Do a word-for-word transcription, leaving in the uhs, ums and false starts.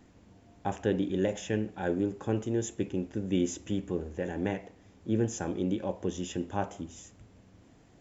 After the election, I will continue speaking to these people that I met, even some in the opposition parties.